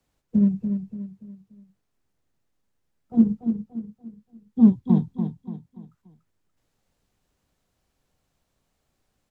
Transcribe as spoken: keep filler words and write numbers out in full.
うんうんうんうんうんうんうんうんうんうんうんうん